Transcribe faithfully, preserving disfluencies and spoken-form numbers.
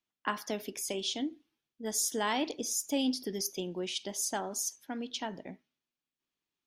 After fixation, the slide is stained to distinguish the cells from each other.